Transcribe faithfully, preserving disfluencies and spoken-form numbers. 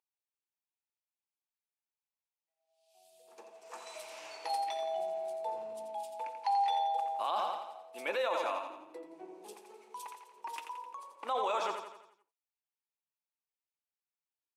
啊，你没带钥匙啊？那我要是……